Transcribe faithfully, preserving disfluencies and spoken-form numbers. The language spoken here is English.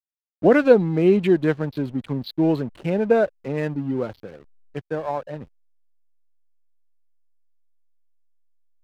What are the major differences between schools in Canada and the U S A, if there are any?